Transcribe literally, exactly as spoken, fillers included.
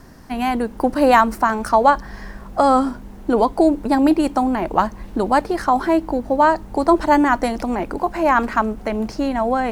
ในแง่ดูกูพยายามฟังเขาว่าเออหรือว่ากูยังไม่ดีตรงไหนวะหรือว่าที่เขาให้กูเพราะว่ากูต้องพัฒนาตัวเองตรงไหนกูก็พยายามทำเต็มที่นะเว้ย